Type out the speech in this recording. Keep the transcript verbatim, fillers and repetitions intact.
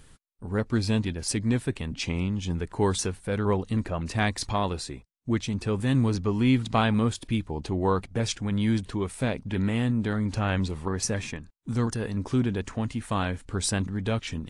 represented a significant change in the course of federal income tax policy, which until then was believed by most people to work best when used to affect demand during times of recession. The R T A included a twenty-five percent reduction